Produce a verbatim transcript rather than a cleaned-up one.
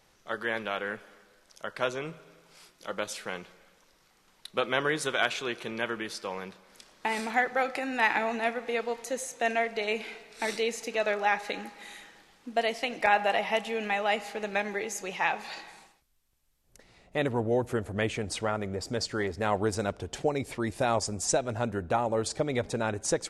our granddaughter, our cousin, our best friend. But memories of Ashley can never be stolen. I am heartbroken that I will never be able to spend our day, our days together laughing. But I thank God that I had you in my life for the memories we have. And a reward for information surrounding this mystery has now risen up to twenty-three thousand seven hundred dollars. Coming up tonight at six.